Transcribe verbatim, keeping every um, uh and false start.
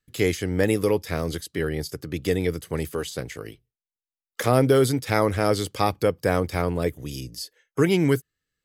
many little towns experienced at the beginning of the twenty-first century. Condos and townhouses popped up downtown like weeds, bringing with